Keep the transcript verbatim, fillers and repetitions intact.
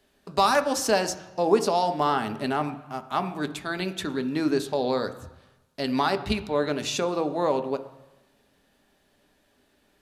The Bible says, oh, it's all mine, and I'm, I'm returning to renew this whole earth. And my people are going to show the world what